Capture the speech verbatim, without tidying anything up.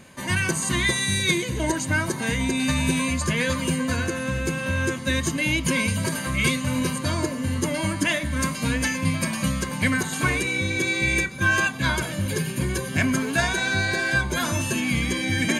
I see your smile face, tell me love that you need me, and who's gonna take my place? Am I sweet but not, and my love belongs to you?